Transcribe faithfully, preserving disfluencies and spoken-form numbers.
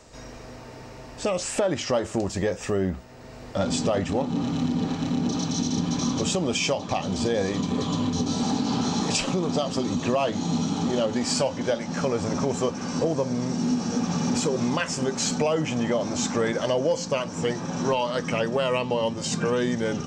So it's fairly straightforward to get through at stage one. But some of the shot patterns here, it, it just looks absolutely great. You know, these psychedelic colours, and of course the, all the sort of massive explosion you got on the screen. And I was starting to think, right, okay, where am I on the screen? And